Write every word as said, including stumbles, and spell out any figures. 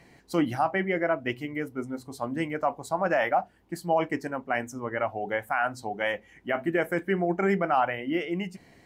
सो so, यहाँ पे भी अगर आप देखेंगे, इस बिजनेस को समझेंगे तो आपको समझ आएगा कि स्मॉल किचन अप्लायंसेस वगैरह हो गए, फैंस हो गए, या आपकी जो एफ एच पी मोटर ही बना रहे हैं, ये इन्हीं